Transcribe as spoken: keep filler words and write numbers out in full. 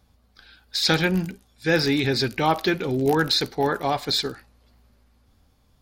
Sutton Vesey has adopted a ward support officer.